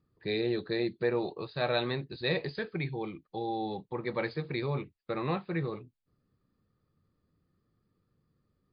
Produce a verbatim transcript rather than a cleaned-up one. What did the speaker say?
Ok, ok, pero, o sea, realmente, ¿ese ese es frijol? O porque parece frijol, pero no es frijol.